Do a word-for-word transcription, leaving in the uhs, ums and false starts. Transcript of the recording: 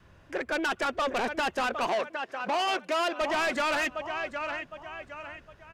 करना चाहता हूँ भ्रष्टाचार का होड़। बहुत गाल बजाए जा रहे हैं, बजाए जा रहे हैं, बजाए जा रहे हैं।